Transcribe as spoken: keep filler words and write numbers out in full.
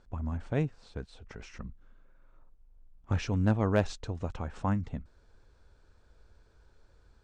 By my faith, said Sir Tristram, I shall never rest till that I find him.